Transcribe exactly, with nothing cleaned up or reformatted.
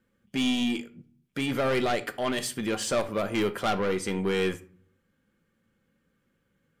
be be very like honest with yourself about who you're collaborating with.